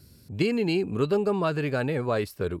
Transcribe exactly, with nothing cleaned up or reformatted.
దీనిని మృదంగం మాదిరిగానే వాయిస్తారు.